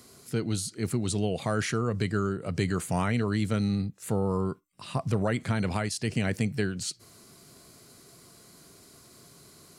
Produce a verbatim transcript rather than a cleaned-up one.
if it was if it was a little harsher, a bigger a bigger fine, or even for the right kind of high sticking. I think there's